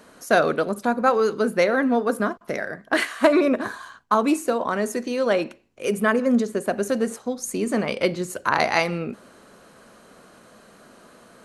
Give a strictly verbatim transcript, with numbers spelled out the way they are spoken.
So let's talk about what was there and what was not there. I mean, I'll be so honest with you, like it's not even just this episode, this whole season. I, I just I I'm